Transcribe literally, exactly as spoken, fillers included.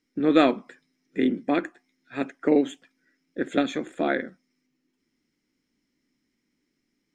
No doubt the impact had caused a flash of fire.